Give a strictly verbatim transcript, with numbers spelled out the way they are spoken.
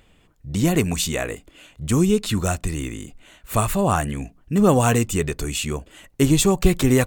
Ndiarĩ mũciare. Joy akiuga atĩrĩrĩ, baba wanyu niwe warĩtie ndeto icio. Igĩcoka kĩrĩa